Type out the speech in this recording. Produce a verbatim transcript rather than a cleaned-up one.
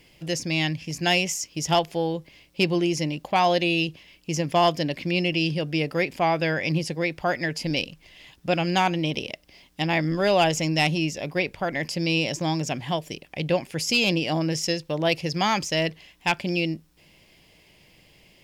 This man, he's nice, he's helpful, he believes in equality, he's involved in the community, he'll be a great father, and he's a great partner to me. But I'm not an idiot. And I'm realizing that he's a great partner to me as long as I'm healthy. I don't foresee any illnesses, but like his mom said, how can you